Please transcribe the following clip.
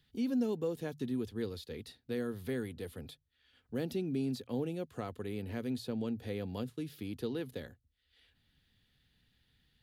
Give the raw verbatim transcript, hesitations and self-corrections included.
Even though both have to do with real estate, they are very different. Renting means owning a property and having someone pay a monthly fee to live there.